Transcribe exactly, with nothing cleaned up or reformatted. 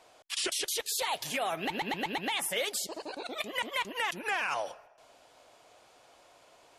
Check your me me message now.